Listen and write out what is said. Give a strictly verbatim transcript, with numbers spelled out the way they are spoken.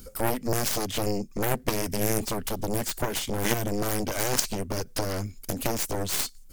great message and might be the answer to the next question I had in mind to ask you, but uh, in case there's